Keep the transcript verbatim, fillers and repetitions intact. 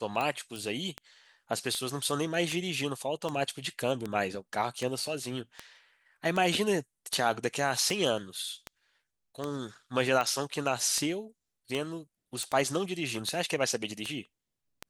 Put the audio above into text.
automáticos aí, as pessoas não precisam nem mais dirigir, não fala automático de câmbio mais, é o carro que anda sozinho. Aí imagina, Thiago, daqui a cem anos, com uma geração que nasceu vendo os pais não dirigindo. Você acha que ele vai saber dirigir?